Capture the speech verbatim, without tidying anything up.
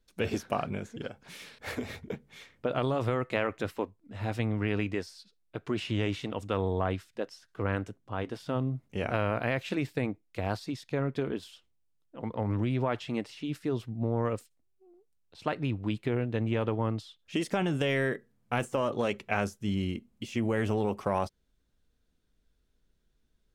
space partners, yeah. But I love her character for having really this appreciation of the life that's granted by the sun. Yeah. Uh, I actually think Cassie's character is, on, on rewatching it, she feels more of slightly weaker than the other ones. She's kind of there, I thought, like, as the, she wears a little cross